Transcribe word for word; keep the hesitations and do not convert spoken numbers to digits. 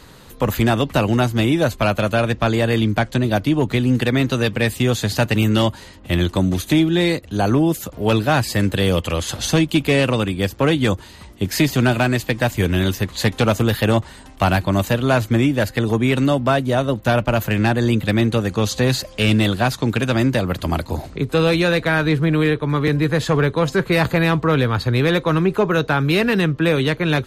por fin adopta algunas medidas para tratar de paliar el impacto negativo que el incremento de precios está teniendo en el combustible, la luz o el gas, entre otros. Soy Quique Rodríguez. Por ello, existe una gran expectación en el sector azulejero para conocer las medidas que el Gobierno vaya a adoptar para frenar el incremento de costes en el gas, concretamente, Alberto Marco. Y todo ello de cara a disminuir, como bien dices, sobrecostes que ya generan problemas a nivel económico, pero también en empleo, ya que en la